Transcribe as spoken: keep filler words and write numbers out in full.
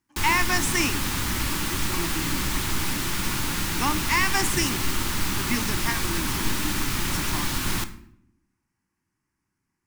ever seen. It's gonna be you. Don't ever think to build a family.